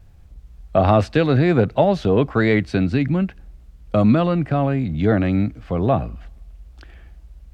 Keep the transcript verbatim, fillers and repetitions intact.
A hostility that also creates in Siegmund a melancholy yearning for love.